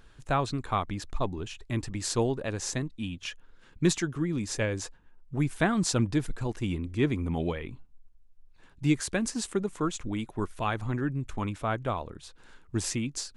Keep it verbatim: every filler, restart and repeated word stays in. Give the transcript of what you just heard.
thousand copies published and to be sold at a cent each, Mister Greeley says, "We found some difficulty in giving them away." The expenses for the first week were five hundred twenty-five dollars. Receipts,